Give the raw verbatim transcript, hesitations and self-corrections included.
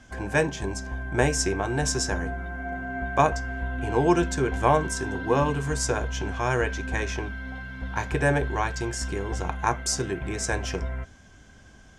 conventions may seem unnecessary. But in order to advance in the world of research and higher education, academic writing skills are absolutely essential.